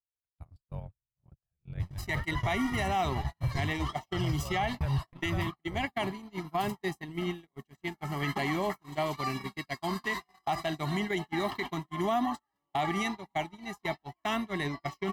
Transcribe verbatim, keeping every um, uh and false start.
Hacia que el país le ha dado a la educación inicial desde el primer jardín de infantes en mil ochocientos noventa y dos, fundado por Enriqueta Comte, hasta el dos mil veintidós, que continuamos abriendo jardines y apostando a la educación